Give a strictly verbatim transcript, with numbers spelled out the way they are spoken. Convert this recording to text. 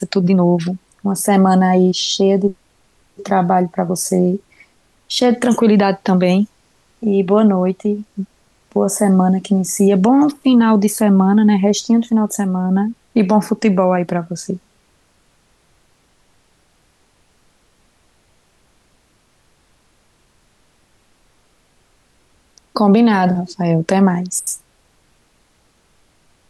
tudo de novo. Uma semana aí cheia de trabalho para você, cheia de tranquilidade também. E boa noite, boa semana que inicia, bom final de semana, né? Restinho do final de semana e bom futebol aí para você. Combinado, Rafael. Até mais.